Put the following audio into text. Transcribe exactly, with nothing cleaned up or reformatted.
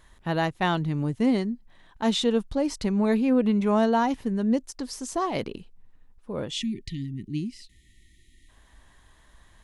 Had I found him within, I should have placed him where he would enjoy life in the midst of society, for a short time at least.